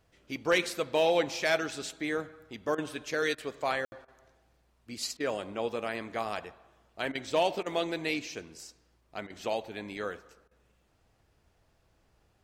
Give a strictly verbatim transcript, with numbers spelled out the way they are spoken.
He breaks the bow and shatters the spear. He burns the chariots with fire. Be still and know that I am God. I am exalted among the nations. I am exalted in the earth.